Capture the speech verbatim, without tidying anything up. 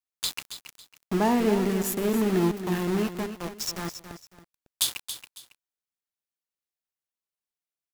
bali ndio sehemu inayofahamika kwa sasa.